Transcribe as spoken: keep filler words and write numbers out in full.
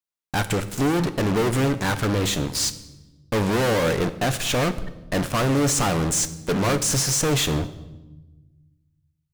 after fluid and wavering affirmations. A roar in F sharp, and finally a silence that marks the cessation